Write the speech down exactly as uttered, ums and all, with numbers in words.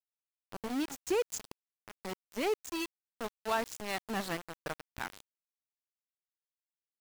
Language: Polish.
ale nie dzieci. Dzieci to właśnie narzędzie zdrowej pracy.